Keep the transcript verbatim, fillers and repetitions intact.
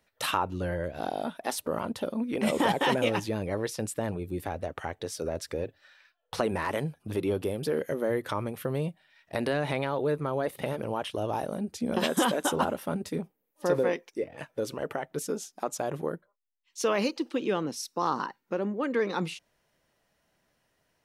toddler uh, Esperanto, you know, back when yeah. I was young. Ever since then, we've, we've had that practice, so that's good. Play Madden. Video games are, are very calming for me. And uh, hang out with my wife, Pam, and watch Love Island. You know, that's that's a lot of fun, too. Perfect. So the, yeah, those are my practices outside of work. So I hate to put you on the spot, but I'm wondering, I'm